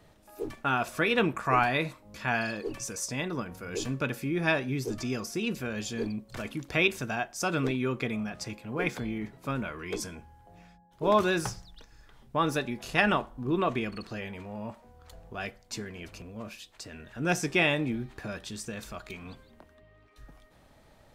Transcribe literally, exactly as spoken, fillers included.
Uh, Freedom Cry has a standalone version, but if you had used the D L C version, like you paid for that, suddenly you're getting that taken away from you for no reason. Or there's ones that you cannot, will not be able to play anymore, like Tyranny of King Washington, unless again you purchase their fucking